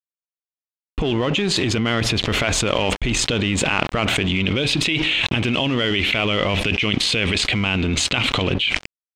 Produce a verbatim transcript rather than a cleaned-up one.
Paul Rogers is Emeritus Professor of Peace Studies at Bradford University and an Honorary Fellow of the Joint Service Command and Staff College.